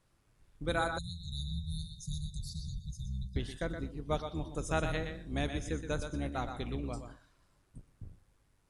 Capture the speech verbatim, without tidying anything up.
बिरादर पेश कर दी। वक्त मुख्तसर है, मैं भी सिर्फ दस मिनट आपके लूंगा।